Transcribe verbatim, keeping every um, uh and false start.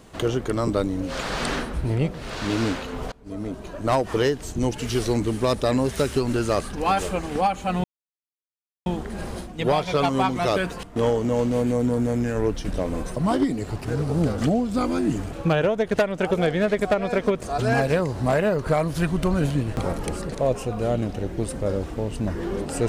Că zic că n-am dat nimic. Nimic? Nimic. Nimic. N-au preț, nu știu ce s-a întâmplat anul ăsta, că e un dezastru. Oașa, oașa nu... Oașa nu e mâncat. Nu, nu, nu, nu, nu, nu, nu e locit anul ăsta. Mai bine că nu, nu, dar mai bine. Mai rău decât anul trecut, mai bine decât anul trecut? Mai rău, mai rău, că anul trecut o mers bine. Față de anii trecuți care au fost, nu. Se